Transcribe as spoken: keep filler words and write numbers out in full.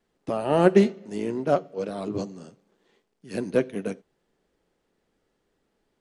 താടി നീണ്ട ഒരാൾ വന്ന് എൻ്റെ കിട